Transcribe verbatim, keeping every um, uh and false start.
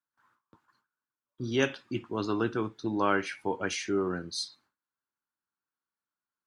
Yet it was a little too large for assurance.